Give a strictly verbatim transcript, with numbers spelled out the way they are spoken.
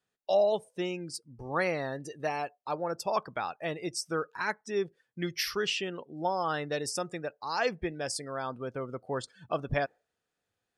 all things brand that I want to talk about. And it's their active nutrition line that is something that I've been messing around with over the course of the past